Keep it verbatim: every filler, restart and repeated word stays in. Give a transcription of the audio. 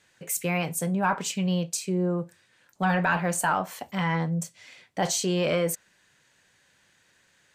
experience, a new opportunity to learn about herself, and that she is